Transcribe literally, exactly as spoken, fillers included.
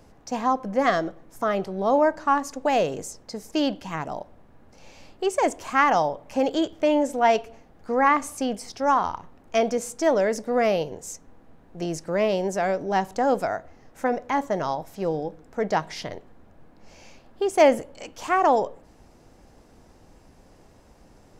to help them find lower-cost ways to feed cattle. He says cattle can eat things like grass seed straw and distillers' grains. These grains are left over from ethanol fuel production. He says cattle